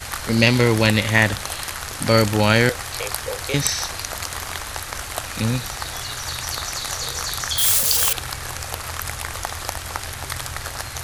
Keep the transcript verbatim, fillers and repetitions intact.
Remember when it had barbed wire? Can't focus. Hmm.